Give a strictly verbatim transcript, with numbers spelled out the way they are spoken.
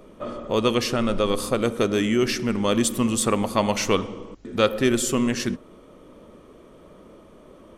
او دغه شانه دغه خلک د یو شمېر مالي ستونزو سره مخامخ شول. دا تېرې څو میاشتې